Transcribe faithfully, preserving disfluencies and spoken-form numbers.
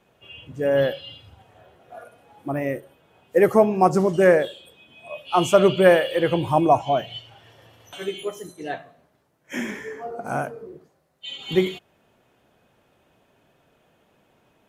যে মানে এরকম মাঝে মধ্যে আনসার রূপে এরকম হামলা হয়।